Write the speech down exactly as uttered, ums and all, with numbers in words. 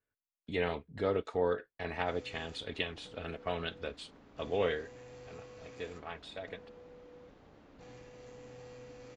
you know, go to court and have a chance against an opponent that's a lawyer, and I didn't mind second.